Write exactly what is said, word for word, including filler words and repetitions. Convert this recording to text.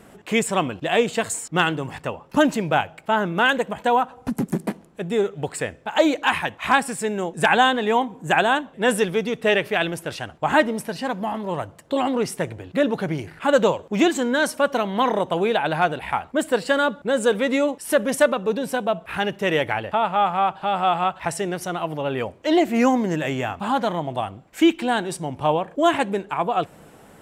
كيس رمل لاي شخص ما عنده محتوى. بانشين باج، فاهم؟ ما عندك محتوى اديه بوكسين. فاي احد حاسس انه زعلان اليوم، زعلان، نزل فيديو تيرك فيه على مستر شنب. وعادي مستر شنب ما عمره رد، طول عمره يستقبل، قلبه كبير، هذا دور. وجلس الناس فتره مره طويله على هذا الحال. مستر شنب نزل فيديو بسبب بدون سبب حنتريق عليه، ها ها ها ها ها, ها. حاسين نفسنا افضل اليوم. الا في يوم من الايام، فهذا رمضان، في كلان اسمه باور، واحد من اعضاء